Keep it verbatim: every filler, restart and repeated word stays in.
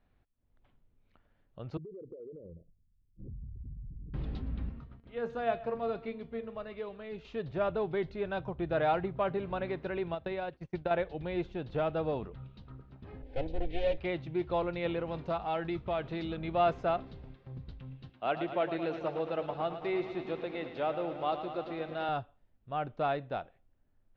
ಒಂದು ಸುದ್ದಿ ಬರ್ತಾ ಇದೆ ನೋಡಿ. ಪಿಎಸ್ಐ ಅಕ್ರಮದ ಕಿಂಗ್ ಪಿನ್ ಮನೆಗೆ ಉಮೇಶ್ ಜಾಧವ್ ಭೇಟಿಯನ್ನ ಕೊಟ್ಟಿದ್ದಾರೆ. ಆರ್ ಡಿ ಪಾಟೀಲ್ ಮನೆಗೆ ತೆರಳಿ ಮತಯಾಚಿಸಿದ್ದಾರೆ ಉಮೇಶ್ ಜಾಧವ್ ಅವರು. ಕಲಬುರಗಿಯ ಕೆಎಚ್ಬಿ ಕಾಲೋನಿಯಲ್ಲಿರುವಂತಹ ಆರ್ ಡಿ ಪಾಟೀಲ್ ನಿವಾಸ. ಆರ್ ಡಿ ಪಾಟೀಲ್ ಸಹೋದರ ಮಹಾಂತೇಶ್ ಜೊತೆಗೆ ಜಾಧವ್ ಮಾತುಕತೆಯನ್ನ ಮಾಡ್ತಾ ಇದ್ದಾರೆ.